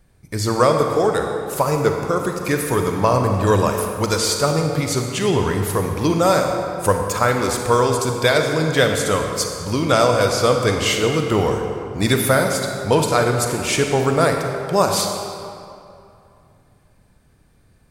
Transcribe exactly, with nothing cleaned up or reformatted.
is around the corner. Find the perfect gift for the mom in your life with a stunning piece of jewelry from Blue Nile. From timeless pearls to dazzling gemstones, Blue Nile has something she'll adore. Need it fast? Most items can ship overnight. Plus,